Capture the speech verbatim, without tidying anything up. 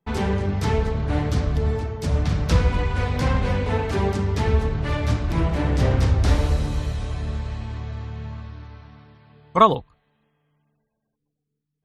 Пролог.